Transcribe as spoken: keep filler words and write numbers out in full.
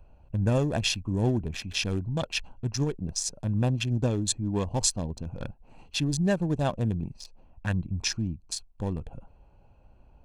and though as she grew older she showed much adroitness in managing those who were hostile to her, she was never without enemies, and intrigues followed her.